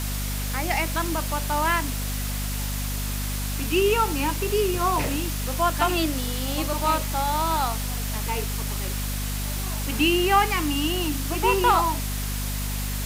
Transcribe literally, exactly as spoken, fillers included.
Ayo etang bepotoan. Video ya, video. Wis, bepotong ini, bepoto. Guys, foto guys. Videonya Mi, video.